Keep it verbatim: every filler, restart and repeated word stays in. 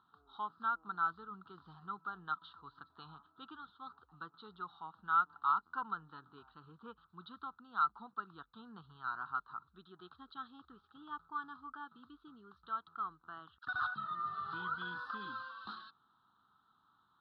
खौफनाक मनाजिर उनके जहनों पर नक्श हो सकते हैं, लेकिन उस वक्त बच्चे जो खौफनाक आग का मंजर देख रहे थे, मुझे तो अपनी आंखों पर यकीन नहीं आ रहा था। वीडियो देखना चाहें तो इसके लिए आपको आना होगा B B C news dot com पर। B B C